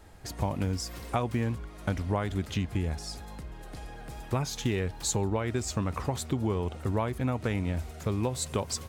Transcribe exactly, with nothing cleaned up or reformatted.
its partners Albion and Ride with G P S. Last year saw riders from across the world arrive in Albania for Lost Dots